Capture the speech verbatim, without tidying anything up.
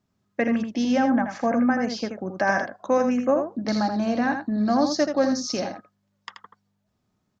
permitía una forma de ejecutar código de manera no secuencial.